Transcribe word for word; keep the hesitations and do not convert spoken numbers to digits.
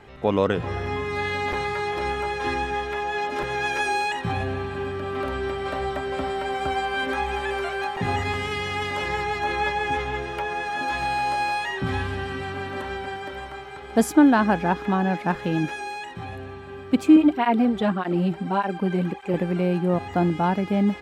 colore. بسم الله الرحمن الرحیم. Bütün alim cihani bar gözellikleri bile yoktan bar eden